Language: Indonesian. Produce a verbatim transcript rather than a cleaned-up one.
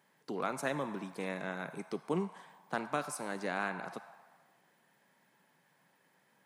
Kebetulan saya membelinya itu pun tanpa kesengajaan atau